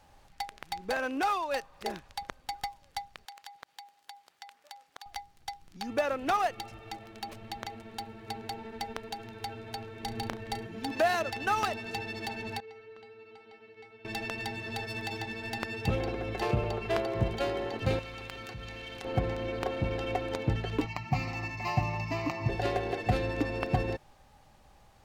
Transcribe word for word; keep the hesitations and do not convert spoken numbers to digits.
You better know it. You better know it. You better know it.